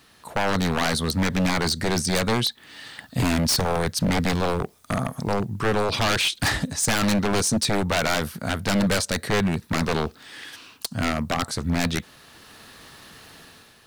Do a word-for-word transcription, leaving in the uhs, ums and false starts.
quality-wise was maybe not as good as the others, and so it's maybe a little uh, a little brittle, harsh sounding to listen to. But I've I've done the best I could with my little uh, box of Magic